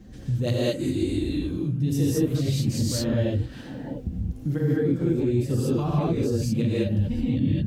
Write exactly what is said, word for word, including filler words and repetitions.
that this information can spread very, very quickly so the populace can get an opinion.